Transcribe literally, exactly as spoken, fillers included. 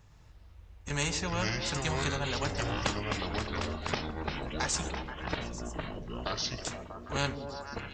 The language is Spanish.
M S, weón, sentimos que tocan la puerta. Así. Así. Weón,